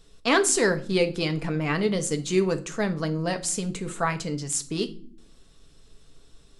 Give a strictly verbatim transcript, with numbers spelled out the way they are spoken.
"Answer," he again commanded as the Jew with trembling lips seemed too frightened to speak.